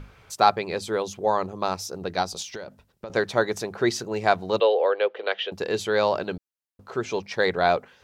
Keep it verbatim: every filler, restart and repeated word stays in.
stopping Israel's war on Hamas in the Gaza Strip, but their targets increasingly have little or no connection to Israel and a crucial trade route